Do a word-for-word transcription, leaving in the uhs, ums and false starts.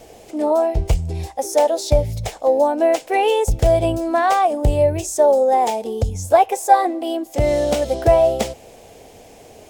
Nor a subtle shift, a warmer breeze, putting my weary soul at ease, like a sunbeam through the gray.